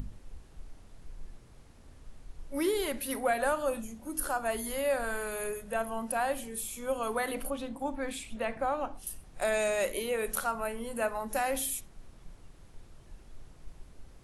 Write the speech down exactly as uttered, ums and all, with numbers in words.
Oui, et puis ou alors euh, du coup travailler euh, davantage sur euh, ouais les projets de groupe, euh, je suis d'accord. Euh, et euh, travailler davantage